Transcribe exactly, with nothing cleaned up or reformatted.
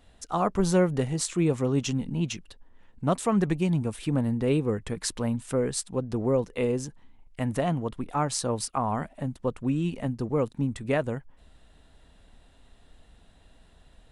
are preserved the history of religion in Egypt, not from the beginning of human endeavor to explain first what the world is, and then what we ourselves are, and what we and the world mean together,